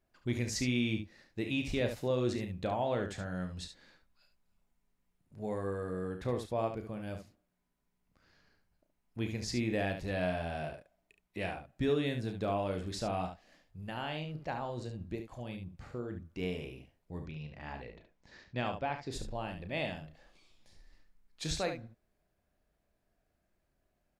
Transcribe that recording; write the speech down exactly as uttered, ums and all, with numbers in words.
We can see the E T F flows in dollar terms were total spot Bitcoin F. We can see that, uh, yeah, billions of dollars. We saw nine thousand Bitcoin per day were being added. Now, back to supply and demand. Just like